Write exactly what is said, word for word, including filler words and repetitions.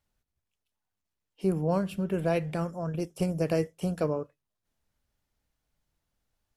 He wants me to write down only things that I think about.